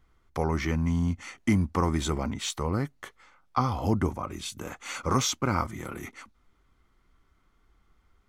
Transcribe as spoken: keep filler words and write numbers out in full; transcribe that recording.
položený improvizovaný stolek a hodovali zde, rozprávěli,